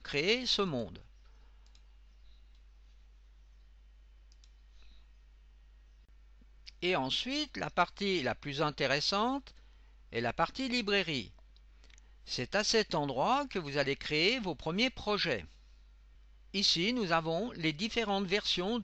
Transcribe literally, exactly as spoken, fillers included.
créer ce monde. Et ensuite, la partie la plus intéressante est la partie librairie. C'est à cet endroit que vous allez créer vos premiers projets. Ici, nous avons les différentes versions